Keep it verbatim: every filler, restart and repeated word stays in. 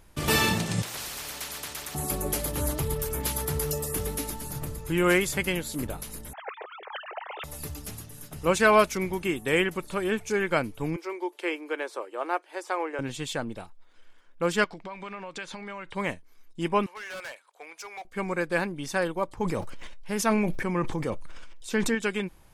브이오에이 세계뉴스입니다. 러시아와 중국이 내일부터 일주일간 동중국해 인근에서 연합 해상훈련을 실시합니다. 러시아 국방부는 어제 성명을 통해 이번 훈련에 공중 목표물에 대한 미사일과 포격, 해상 목표물 포격, 실질적인